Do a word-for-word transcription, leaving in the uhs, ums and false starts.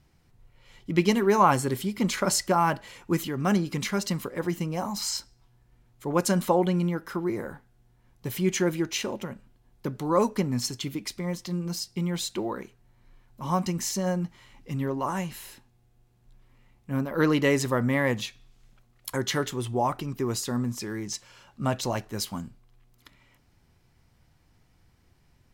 You begin to realize that if you can trust God with your money, you can trust Him for everything else, for what's unfolding in your career, the future of your children, the brokenness that you've experienced in this, in your story, the haunting sin in your life. You know, in the early days of our marriage, our church was walking through a sermon series much like this one.